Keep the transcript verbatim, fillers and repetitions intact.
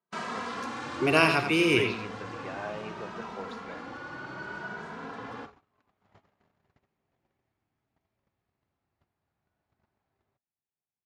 ไม่ได้ครับพี่Praying into the eyes of the horseman.